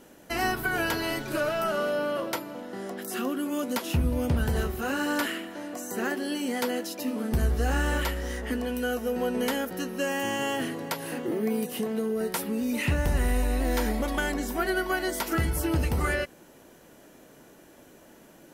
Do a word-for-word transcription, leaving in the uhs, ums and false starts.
Never let go. I told the world that you were my lover. Suddenly I latched to another, and another one after that. Rekindle what we had. My mind is running, I'm running straight to the grave.